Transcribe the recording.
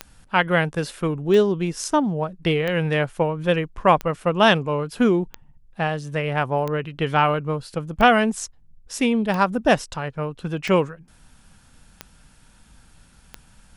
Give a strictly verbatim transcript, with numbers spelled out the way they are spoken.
I grant this food will be somewhat dear, and therefore very proper for landlords who, as they have already devoured most of the parents, seem to have the best title to the children.